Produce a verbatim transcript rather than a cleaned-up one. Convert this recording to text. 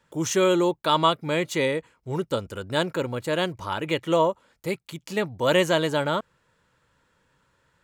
कुशळ लोक कामाक मेळचे म्हूण तंत्रज्ञान कर्मचाऱ्यान भार घेतलो तें कितलें बरें जालें जाणा.